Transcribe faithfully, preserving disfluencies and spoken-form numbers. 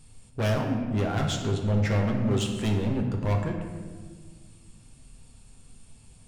Well, he asked as Moncharmin was feeling at the pocket.